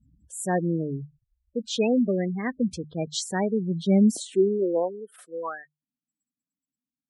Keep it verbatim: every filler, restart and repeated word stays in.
Suddenly, the chamberlain happened to catch sight of the gem's jewel along the floor.